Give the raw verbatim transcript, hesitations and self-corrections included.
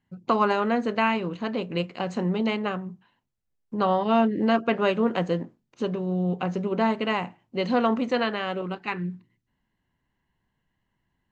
โตแล้วน่าจะได้อยู่ ถ้าเด็กเล็ก อา ฉันไม่แนะนำ น้องก็น่าเป็นวัยรุ่น อาจจะ จะดู อาจจะดูได้ก็ได้ เดี๋ยวเธอลองพิจารณาดูแล้วกัน